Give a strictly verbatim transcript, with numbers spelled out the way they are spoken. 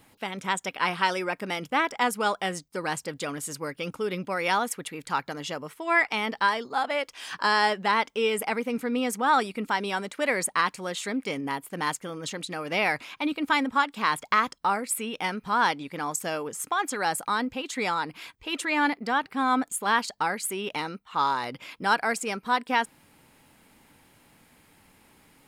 Fantastic. I highly recommend that, as well as the rest of Jonas's work, including Borealis, which we've talked on the show before, and I love it. Uh, that is everything from me as well. You can find me on the Twitters, at La Shrimpton. That's the masculine La Shrimpton over there. And you can find the podcast at R C M Pod. You can also sponsor us on Patreon, patreon.com slash RCM Pod. Not R C M Podcast.